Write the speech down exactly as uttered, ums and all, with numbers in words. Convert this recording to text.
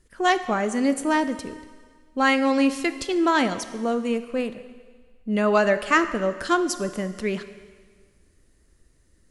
likewise in its latitude, lying only fifteen miles below the equator. No other capital comes within three